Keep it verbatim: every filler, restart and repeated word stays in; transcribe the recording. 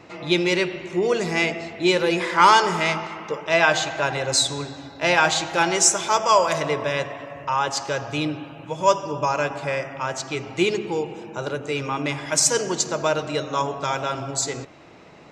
ये मेरे फूल हैं, ये रेहान हैं। तो ए आशिकान रसूल, ए आशिकान सहाबा व अहले बैत, आज का दिन बहुत मुबारक है। आज के दिन को हज़रत इमाम हसन मुज्तबा रज़ी अल्लाह ताला अन्हु से